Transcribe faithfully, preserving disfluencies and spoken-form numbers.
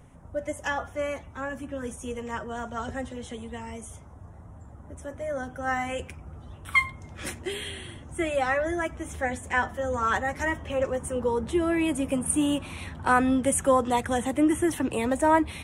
with this outfit. I don't know if you can really see them that well, but I'll kind of try to show you guys. That's what they look like. So yeah, I really like this first outfit a lot, and I kind of paired it with some gold jewelry. As you can see, um, this gold necklace, I think this is from Amazon.